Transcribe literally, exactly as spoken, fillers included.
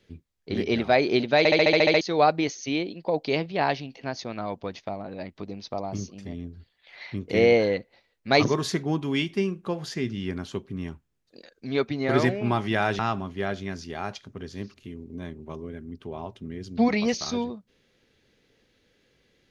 Ele, ele Legal. vai, ele vai ser o A B C em qualquer viagem internacional, pode falar, aí podemos falar assim, né? Entendo. Entendo. É, mas Agora, o segundo item, qual seria, na sua opinião? minha Por exemplo, opinião, uma viagem, ah, uma viagem asiática, por exemplo, que, né, o valor é muito alto mesmo por de passagem. isso,